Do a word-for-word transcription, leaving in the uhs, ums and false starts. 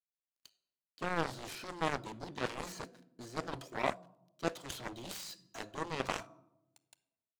quinze chemin des Boudaises, zéro trois, quatre cent dix à Domérat.